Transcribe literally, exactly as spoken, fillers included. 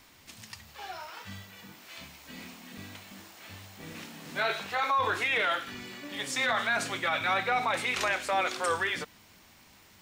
Now as you come over here, you can see our mess we got. Now I got my heat lamps on it for a reason.